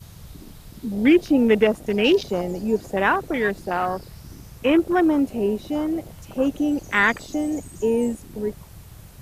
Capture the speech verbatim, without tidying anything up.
reaching the destination that you've set out for yourself, implementation, taking action is required.